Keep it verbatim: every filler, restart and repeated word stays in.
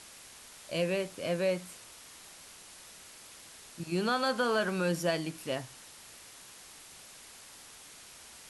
Evet, evet. Yunan adaları mı özellikle?